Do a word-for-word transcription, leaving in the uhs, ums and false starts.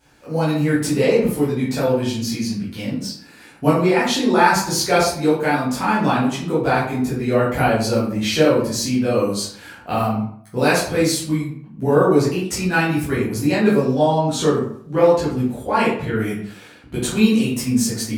One in here today before the new television season begins. When we actually last discussed the Oak Island timeline, which you can go back into the archives of the show to see those, um, the last place we were was eighteen ninety-three. It was the end of a long, sort of relatively quiet period between eighteen sixty